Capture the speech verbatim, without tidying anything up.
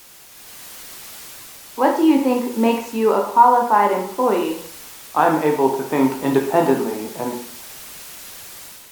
What do you think makes you a qualified employee? I'm able to think independently and